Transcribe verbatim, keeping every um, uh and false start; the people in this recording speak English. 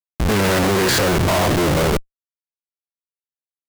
you know, really started talking about it.